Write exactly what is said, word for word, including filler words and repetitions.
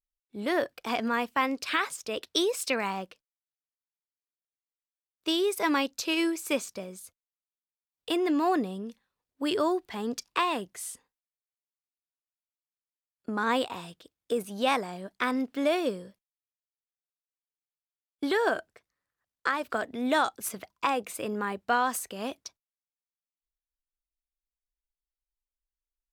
Look at my fantastic Easter egg. These are my two sisters. In the morning, we all paint eggs. My egg is yellow and blue. Look, I've got lots of eggs in my basket.